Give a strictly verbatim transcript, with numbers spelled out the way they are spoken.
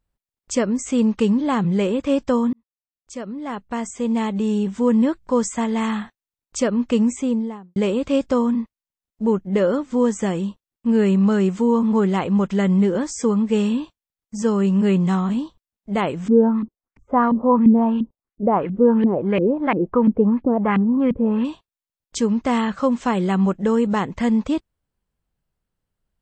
Trẫm xin kính làm lễ Thế Tôn. Trẫm là Pasenadi vua nước Kosala. Trẫm kính xin làm lễ Thế Tôn. Bụt đỡ vua dậy. Người mời vua ngồi lại một lần nữa xuống ghế. Rồi người nói, Đại vương, sao hôm nay, Đại vương lại lễ lại cung kính quá đáng như thế? Chúng ta không phải là một đôi bạn thân thiết